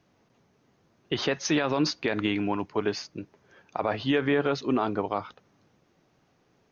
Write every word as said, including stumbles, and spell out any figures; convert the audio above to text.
Ich hetze ja sonst gern gegen Monopolisten, aber hier wäre es unangebracht.